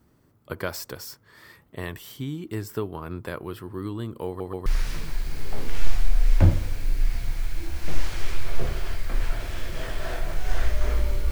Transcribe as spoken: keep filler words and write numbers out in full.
Augustus. And he is the one that was ruling over... over